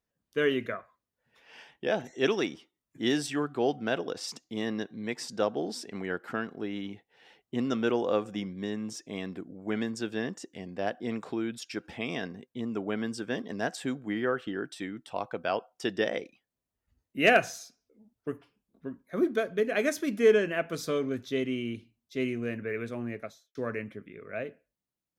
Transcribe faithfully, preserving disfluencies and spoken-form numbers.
There you go. Yeah, Italy is your gold medalist in mixed doubles, and we are currently in the middle of the men's and women's event, and that includes Japan in the women's event, and that's who we are here to talk about today. Yes. We're, we're, have we been, I guess we did an episode with J D J D Lin, but it was only like a short interview, right?